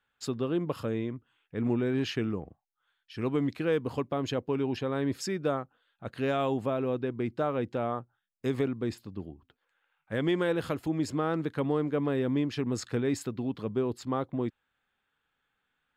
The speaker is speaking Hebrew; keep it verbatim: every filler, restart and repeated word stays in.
סודרים בחיים אל מול אלה שלא. שלא במקרה, בכל פעם שהפועל ירושלים הפסידה, הקריאה האהובה על אוהדי בית"ר הייתה אבל בהסתדרות. הימים האלה חלפו מזמן, וכמוהם גם הימים של מזכ"לי הסתדרות רבי עוצמה, כמו